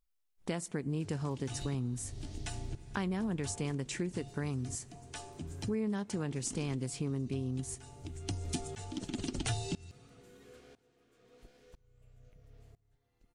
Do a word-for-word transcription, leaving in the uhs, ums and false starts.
Desperate need to hold its wings. I now understand the truth it brings. We're not to understand as human beings.